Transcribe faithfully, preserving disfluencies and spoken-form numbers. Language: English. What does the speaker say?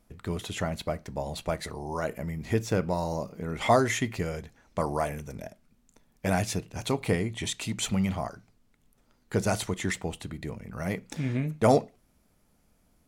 It goes to try and spike the ball, spikes it right. I mean, hits that ball as hard as she could, but right into the net. And I said, that's okay. Just keep swinging hard because that's what you're supposed to be doing, right? Mm-hmm. Don't